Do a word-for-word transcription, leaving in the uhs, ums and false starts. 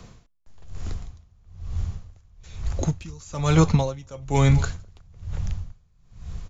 Купил самолет малавита Боинг.